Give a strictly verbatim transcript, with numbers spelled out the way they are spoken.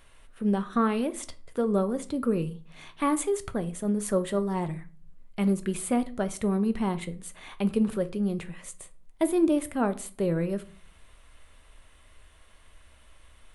from the highest to the lowest degree, has his place on the social ladder, and is beset by stormy passions and conflicting interests, as in Descartes' theory of